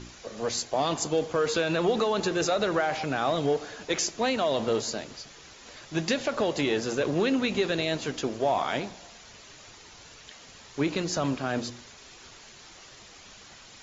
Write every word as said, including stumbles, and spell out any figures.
responsible person, and we'll go into this other rationale and we'll explain all of those things. The difficulty is, is that when we give an answer to why, we can sometimes